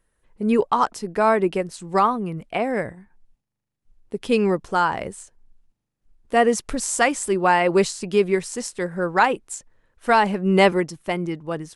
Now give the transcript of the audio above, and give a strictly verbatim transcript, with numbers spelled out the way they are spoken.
and you ought to guard against wrong and error." The king replies, "That is precisely why I wish to give your sister her rights, for I have never defended what is